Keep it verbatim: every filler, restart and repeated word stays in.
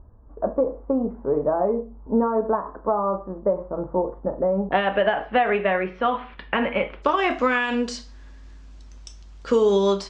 A bit see-through though. No black bras as this, unfortunately. Uh, but that's very, very soft, and it's by a brand called